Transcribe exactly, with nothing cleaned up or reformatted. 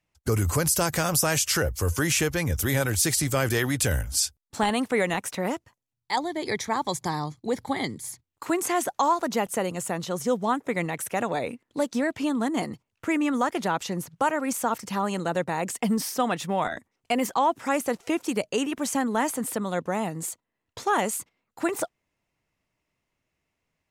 Go to quince.com slash trip for free shipping and three sixty-five day returns. Planning for your next trip? Elevate your travel style with Quince. Quince has all the jet-setting essentials you'll want for your next getaway, like European linen, premium luggage options, buttery soft Italian leather bags, and so much more. And is all priced at fifty to eighty percent less than similar brands. Plus, Quince...